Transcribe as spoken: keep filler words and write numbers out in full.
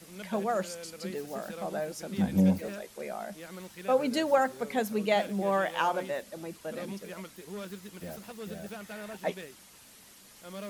coerced to do work, although sometimes mm-hmm. it feels like we are. But we do work because we get more out of it than we put into it. Yeah. Yeah. I,